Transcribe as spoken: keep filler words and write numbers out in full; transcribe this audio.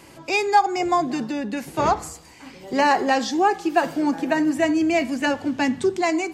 énormément de, de, de force. La, la joie qui va, qui va nous animer, elle vous accompagne toute l'année.